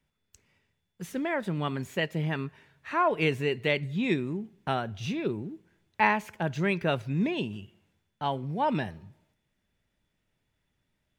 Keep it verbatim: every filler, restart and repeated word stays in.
The Samaritan woman said to him, "How is it that you, a Jew, ask a drink of me, a woman